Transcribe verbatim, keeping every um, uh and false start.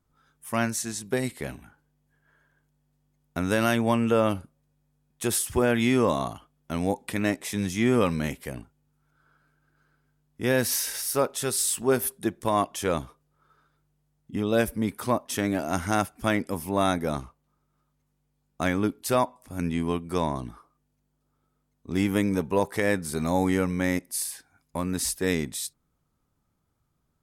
Francis Bacon. And then I wonder just where you are and what connections you are making. Yes, such a swift departure. You left me clutching at a half pint of lager. I looked up and you were gone, leaving the blockheads and all your mates on the stage.